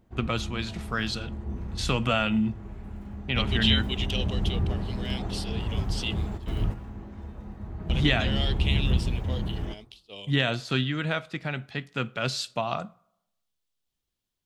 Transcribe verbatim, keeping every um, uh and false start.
the best ways to phrase it. So then, you know, like if would you're you, near... Would you teleport to a parking ramp so that you don't see them do it? But I mean, yeah. there are cameras in the parking ramp, so... Yeah, so you would have to kind of pick the best spot